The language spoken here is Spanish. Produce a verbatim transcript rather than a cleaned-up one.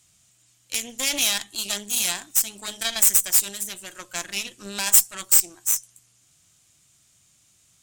En Denia y Gandía se encuentran las estaciones de ferrocarril más próximas.